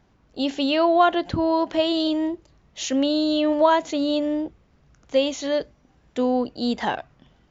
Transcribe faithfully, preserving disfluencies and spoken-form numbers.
If you want to paint me what's in this, do it.